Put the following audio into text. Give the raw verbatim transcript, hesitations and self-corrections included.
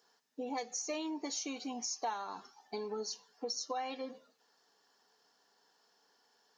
He had seen "The Shooting Star" and was persuaded.